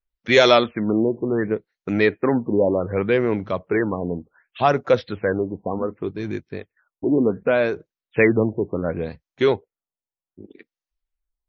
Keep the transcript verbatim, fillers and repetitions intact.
प्रियालाल से मिलने के लिए नेत्रम प्रियालाल, हृदय में उनका प्रेम आनंद, हर कष्ट सहने की सामर्थ्य दे देते हैं। मुझे लगता है सही ढंग से चला जाए। क्यों?